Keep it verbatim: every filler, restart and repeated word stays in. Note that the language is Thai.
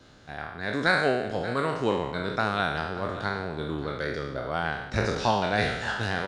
นะทุกท่านคงผมก็ไม่ต้องทวนผลการเลือกตั้งแล้วนะเพราะว่าทุกท่านคงจะดูกันไปจนแบบว่าแทบจะท่องกันได้นะฮะ